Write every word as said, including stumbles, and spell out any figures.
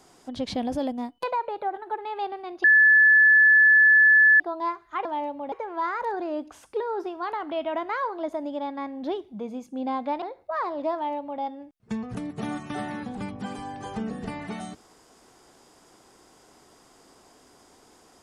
Comment செக்ஷனில் சொல்லுங்கள். Update உடனுக்குடனே வேணும்னு நினச்சிக்கோங்க. அடுத்த வாழ முடியாது வேறு ஒரு எக்ஸ்க்ளூசிவான அப்டேட்டோட நான் உங்களை சந்திக்கிறேன். நன்றி. This is Meena Ganesh. வாழ்க வளமுடன்.